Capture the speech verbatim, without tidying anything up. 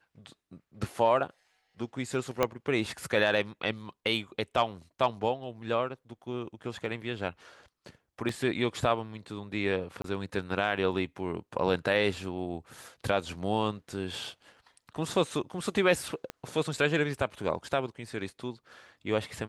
de, de fora do que conhecer o seu próprio país, que se calhar é, é, é, é tão, tão bom ou melhor do que o que eles querem viajar. Por isso eu gostava muito de um dia fazer um itinerário ali por Alentejo, Trás-os-Montes, como se fosse, como se eu tivesse, fosse um estrangeiro a visitar Portugal. Gostava de conhecer isso tudo e eu acho que isso é